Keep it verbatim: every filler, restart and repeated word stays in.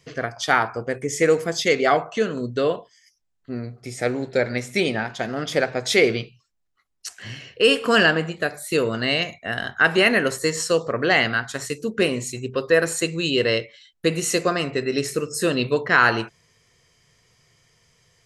tracciato, perché se lo facevi a occhio nudo, mh, ti saluto Ernestina, cioè non ce la facevi. E con la meditazione eh, avviene lo stesso problema, cioè se tu pensi di poter seguire pedissequamente delle istruzioni vocali